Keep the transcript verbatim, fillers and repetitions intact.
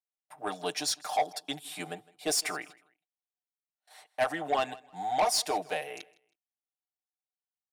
religious cult in human history. Everyone must obey